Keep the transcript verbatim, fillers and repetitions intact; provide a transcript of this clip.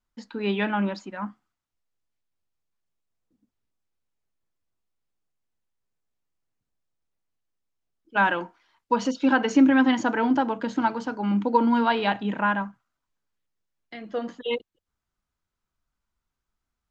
estudié yo en la universidad. Claro. Pues es, fíjate, siempre me hacen esa pregunta porque es una cosa como un poco nueva y, y rara. Entonces,